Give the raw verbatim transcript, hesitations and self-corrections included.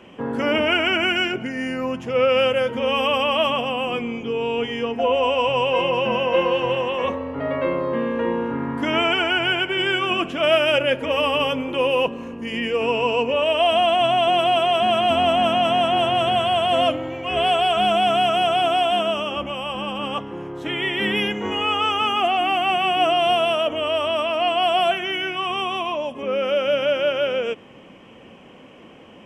Che più cercando io vo, che più cercando io vo, mamma, sì mamma, io ve.